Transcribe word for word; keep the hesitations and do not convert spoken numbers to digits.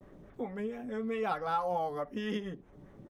ผมไม่ไม่อยากลาออกอะพี่